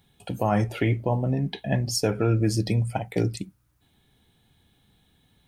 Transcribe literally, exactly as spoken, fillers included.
by three permanent and several visiting faculty.